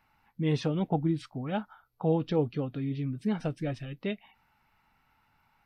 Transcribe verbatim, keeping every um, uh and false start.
名将の国立公や校長卿という人物が殺害されて、